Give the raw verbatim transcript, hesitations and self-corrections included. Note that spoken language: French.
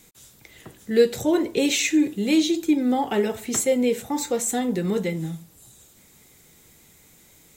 Le trône échut légitimement à leur fils aîné François cinq de Modène.